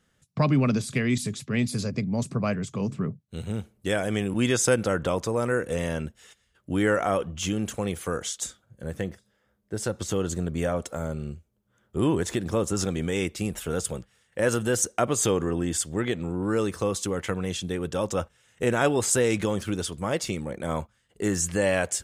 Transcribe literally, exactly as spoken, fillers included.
probably one of the scariest experiences I think most providers go through. Mm-hmm. Yeah. I mean, we just sent our Delta letter and we are out June twenty-first. And I think this episode is going to be out on, ooh, it's getting close. This is going to be May eighteenth for this one. As of this episode release, we're getting really close to our termination date with Delta. And I will say, going through this with my team right now, is that